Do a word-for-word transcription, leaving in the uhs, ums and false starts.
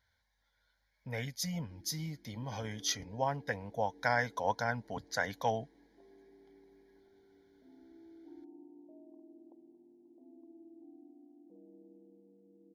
你知唔知點去荃灣定國街嗰間缽仔糕